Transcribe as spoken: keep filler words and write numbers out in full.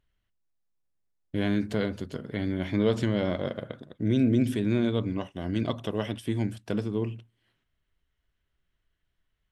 يعني انت انت يعني احنا دلوقتي ما- مين مين في ايدينا نقدر نروح لها؟ مين اكتر واحد فيهم في الثلاثة دول؟